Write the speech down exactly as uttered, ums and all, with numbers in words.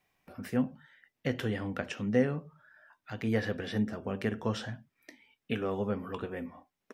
canción, esto ya es un cachondeo, aquí ya se presenta cualquier cosa y luego vemos lo que vemos.